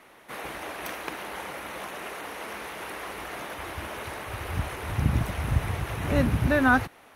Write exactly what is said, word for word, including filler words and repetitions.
They're not